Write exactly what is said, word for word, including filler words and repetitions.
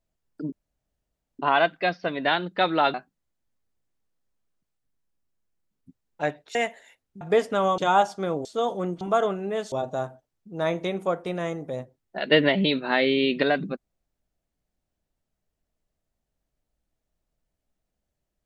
भारत का संविधान कब लागू? अच्छे छब्बीस नवंबर पचास में नवंबर उन्नीस हुआ था, नाइनटीन फोर्टी नाइन पे। अरे नहीं भाई, गलत बता।